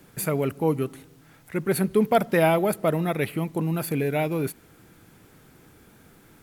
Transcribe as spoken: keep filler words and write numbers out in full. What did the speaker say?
Nezahualcóyotl representó un parteaguas para una región con un acelerado desarrollo